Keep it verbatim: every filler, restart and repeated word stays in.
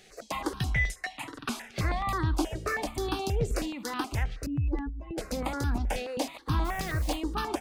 Happy birthday, Zebra. Happy, happy birthday.